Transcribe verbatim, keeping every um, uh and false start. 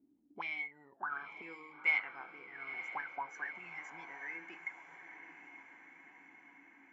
when I feel bad about it, you know, like stuff. So I think it has made a very big